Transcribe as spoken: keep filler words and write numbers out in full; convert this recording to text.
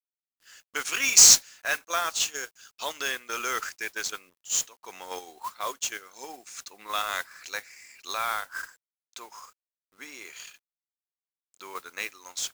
Bevries en plaats je handen in de lucht. Dit is een stok omhoog. Houd je hoofd omlaag. Leg laag. Toch weer door de Nederlandse